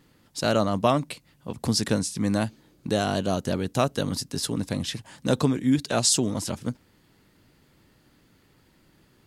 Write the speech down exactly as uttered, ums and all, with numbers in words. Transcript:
Så jeg ranet en bank, og konsekvensene mine, det er da at jeg blir tatt, jeg må sitte i zone i fengsel. Når jeg kommer ut, jeg har sonet straffen min.